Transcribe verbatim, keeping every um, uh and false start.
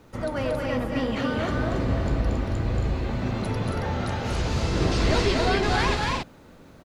The way it's gonna be, huh? You'll be blown away.